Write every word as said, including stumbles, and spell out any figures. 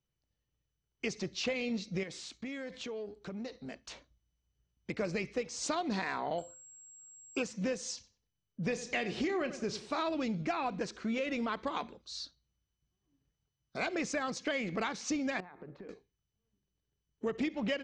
is to change their spiritual commitment, because they think somehow it's this, this adherence, this following God that's creating my problems. Now, that may sound strange, but I've seen that happen too, where people get